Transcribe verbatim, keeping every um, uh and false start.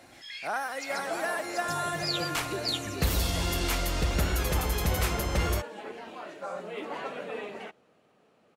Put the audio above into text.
Ay, ay, ay, ay.